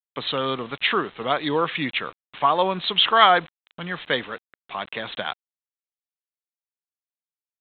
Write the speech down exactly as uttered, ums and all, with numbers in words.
episode of The Truth About Your Future. Follow and subscribe on your favorite podcast app.